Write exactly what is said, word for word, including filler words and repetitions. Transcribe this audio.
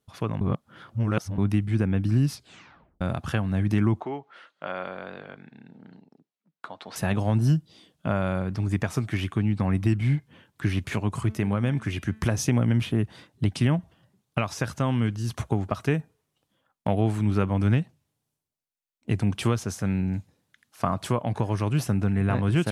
parfois dans nos, on l'a au début d'Amabilis. Euh, après, on a eu des locaux euh, quand on s'est agrandi. Euh, donc des personnes que j'ai connues dans les débuts, que j'ai pu recruter moi-même, que j'ai pu placer moi-même chez les clients. Alors certains me disent pourquoi vous partez ? En gros, vous nous abandonnez. Et donc tu vois, ça, ça me... Enfin, tu vois, encore aujourd'hui, ça me donne les larmes ouais, aux yeux. Tu